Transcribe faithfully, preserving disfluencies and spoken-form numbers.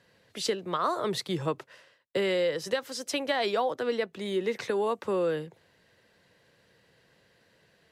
specielt meget om skihop. Øh, så derfor så tænkte jeg, at i år, der vil jeg blive lidt klogere på... Øh,